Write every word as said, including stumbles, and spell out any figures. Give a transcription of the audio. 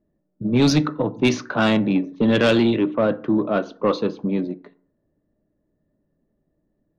Music of this kind is generally referred to as process music.